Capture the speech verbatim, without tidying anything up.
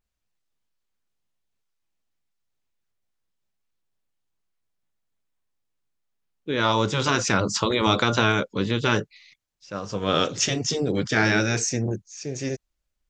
对啊，我就在想成语嘛，刚才我就在想什么"千金无价"呀，在新新新